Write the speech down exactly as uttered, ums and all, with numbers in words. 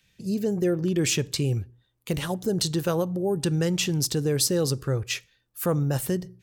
Even their leadership team can help them to develop more dimensions to their sales approach, from method